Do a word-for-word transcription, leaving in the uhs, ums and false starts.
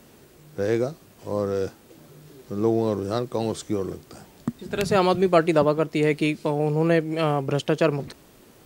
रहेगा और लोगों का रुझान कांग्रेस की ओर लगता है। जिस तरह से आम आदमी पार्टी दावा करती है कि उन्होंने भ्रष्टाचार मुक्त